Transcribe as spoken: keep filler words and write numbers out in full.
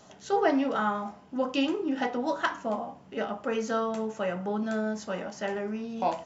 So when you are working you have to work hard for your appraisal for your bonus for your salary